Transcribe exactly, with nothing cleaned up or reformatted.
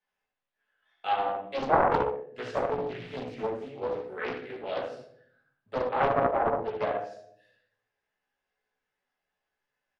Um, and so the subtle in T O C was great, it was, but I thought all of the best